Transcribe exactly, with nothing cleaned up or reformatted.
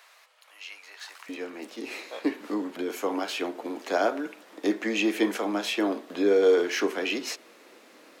J'ai exercé plusieurs métiers, ou de formation comptable, et puis j'ai fait une formation de chauffagiste.